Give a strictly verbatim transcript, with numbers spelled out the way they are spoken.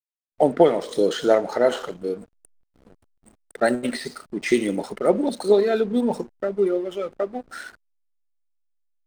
он понял, что Шридар Махарадж как бы проникся к учению Махапрабху. Он сказал: я люблю Махапрабху, я уважаю Прабху.